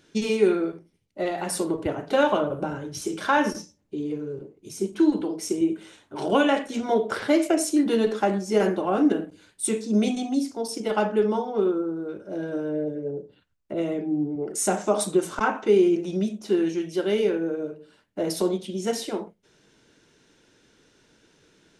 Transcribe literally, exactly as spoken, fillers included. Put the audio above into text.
euh, à son opérateur, euh, bah, il s'écrase et, euh, et c'est tout. Donc c'est relativement très facile de neutraliser un drone, ce qui minimise considérablement euh, euh, euh, sa force de frappe et limite, je dirais, euh, son utilisation.